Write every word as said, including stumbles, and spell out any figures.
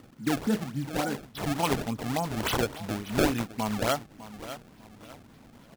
Des têtes disparaissent suivant le sentiment du chef de Maurice Manda.